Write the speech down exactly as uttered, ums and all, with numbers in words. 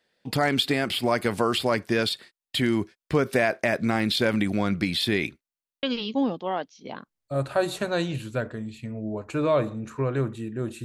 timestamps like a verse like this to put that at nine seventy-one B C. 这个一共有多少集啊？呃，它现在一直在更新，我知道已经出了六季、六七